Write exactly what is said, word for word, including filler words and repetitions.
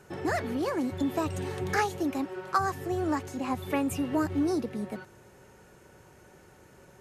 Not really. In fact, I think I'm awfully lucky to have friends who want me to be the